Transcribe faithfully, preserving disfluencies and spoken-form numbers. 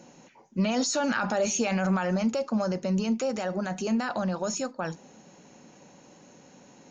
Nelson aparecía normalmente como dependiente de alguna tienda o negocio cualquiera.